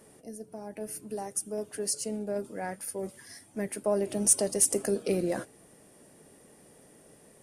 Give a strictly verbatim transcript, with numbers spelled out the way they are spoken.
is a part of Blacksburg-Christiansburg-Radford Metropolitan Statistical Area.